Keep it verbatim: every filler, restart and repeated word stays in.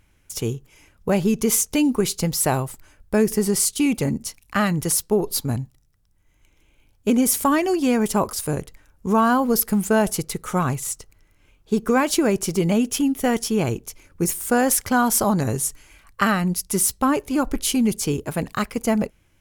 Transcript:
where he distinguished himself both as a student and a sportsman. In his final year at Oxford, Ryle was converted to Christ. He graduated in eighteen thirty-eight with first-class honours and, despite the opportunity of an academic,